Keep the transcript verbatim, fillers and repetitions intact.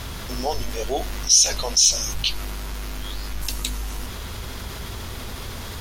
Mouvement numéro cinquante-cinq.